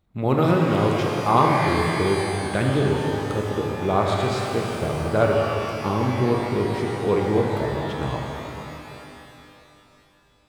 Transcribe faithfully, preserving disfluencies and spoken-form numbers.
مونوہل ناو چھِ عام طور پٲٹھۍ ڈنجن خٲطرٕ بلاسٹس پٮ۪ٹھ دارمدار، عام طور پٲٹھۍ چھِ اورٕ یور کرنٕچ ناو۔